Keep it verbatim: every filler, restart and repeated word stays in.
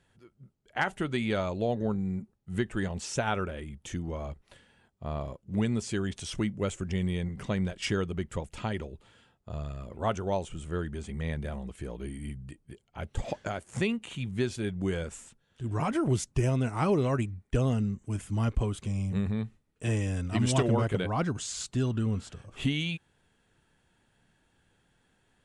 after the uh, Longhorn victory on Saturday to uh, uh, win the series, to sweep West Virginia and claim that share of the Big twelve title, uh, Roger Wallace was a very busy man down on the field. He, he, I, ta- I think he visited with Dude, Roger was down there. I was already done with my post game, mm-hmm. and he I'm was still working back, it. Roger was still doing stuff. He